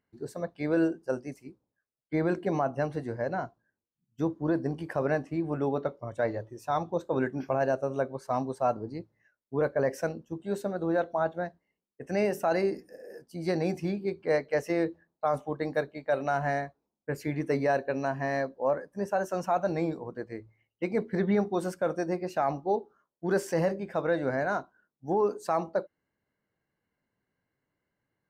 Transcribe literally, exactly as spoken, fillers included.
उस समय केबल चलती थी, केबल के माध्यम से जो है ना जो पूरे दिन की खबरें थी वो लोगों तक पहुंचाई जाती थी। शाम को उसका बुलेटिन पढ़ा जाता था लगभग शाम को सात बजे, पूरा कलेक्शन। चूँकि उस समय दो हज़ार पाँच में इतने सारी चीज़ें नहीं थी कि कैसे ट्रांसपोर्टिंग करके करना है, फिर सीडी तैयार करना है, और इतने सारे संसाधन नहीं होते थे। लेकिन फिर भी हम कोशिश करते थे कि शाम को पूरे शहर की खबरें जो है ना वो शाम तक